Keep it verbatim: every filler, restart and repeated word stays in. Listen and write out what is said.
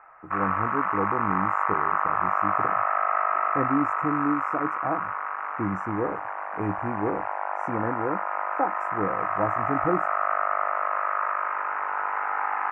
one hundred global news stories that we see today. And these ten news sites are B B C World, A P World, C N N World, Fox World, Washington Post,